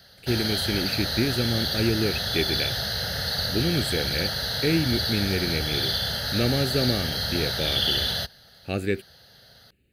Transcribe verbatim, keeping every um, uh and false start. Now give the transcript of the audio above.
kelimesini işittiği zaman ayılır dediler. Bunun üzerine ey müminlerin emiri, namaz zamanı diye bağırdılar. Hazreti